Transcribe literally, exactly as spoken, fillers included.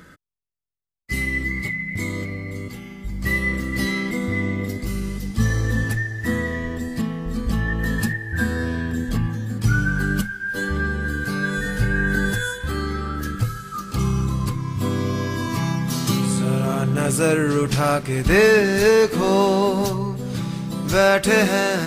नजर उठा के देखो बैठे हैं